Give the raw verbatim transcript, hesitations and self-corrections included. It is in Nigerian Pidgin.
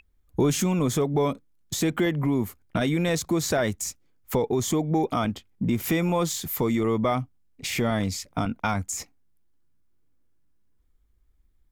Osun-Osogbo Sacred Grove na UNESCO site for Osogbo and dey famous for Yoruba shrines and art.